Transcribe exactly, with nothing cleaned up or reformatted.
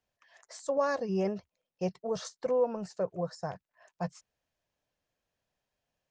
Swaar reën het oorstromings veroorsaak wat